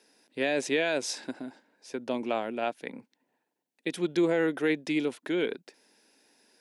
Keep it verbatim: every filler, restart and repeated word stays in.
Yes, yes, said Danglars, laughing. It would do her a great deal of good.